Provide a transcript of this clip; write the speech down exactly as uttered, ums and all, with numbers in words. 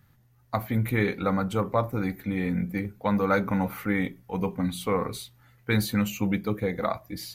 Affinché la maggior parte dei clienti, quando leggono free od open source, pensino subito che è gratis.